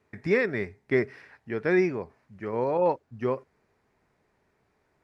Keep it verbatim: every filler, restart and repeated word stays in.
tiene, que yo te digo, yo, yo,